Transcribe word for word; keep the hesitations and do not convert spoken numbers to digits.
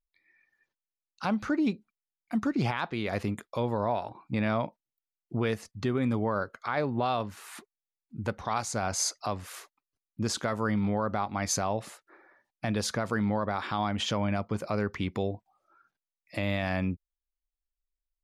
I'm pretty, I'm pretty happy, I think, overall, you know, with doing the work. I love the process of discovering more about myself and discovering more about how I'm showing up with other people. And